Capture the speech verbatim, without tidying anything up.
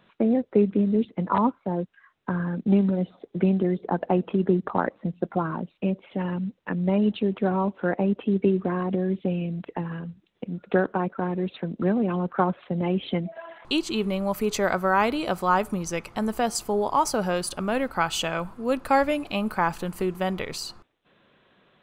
there, food vendors, and also um, numerous vendors of A T V parts and supplies. It's um, a major draw for A T V riders and, um, and dirt bike riders from really all across the nation. Each evening will feature a variety of live music, and the festival will also host a motocross show, wood carving, and craft and food vendors.